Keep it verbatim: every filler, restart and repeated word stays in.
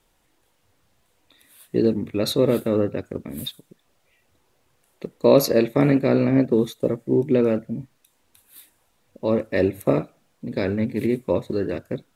इधर प्लस हो रहा था, उधर जाकर माइनस हो गया। तो कॉस अल्फा निकालना है तो उस तरफ रूट लगा दूँ, और अल्फा निकालने के लिए कॉस उधर जाकर